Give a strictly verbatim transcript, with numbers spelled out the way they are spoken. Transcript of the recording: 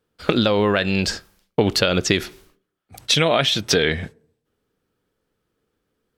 lower end alternative. Do you know what I should do?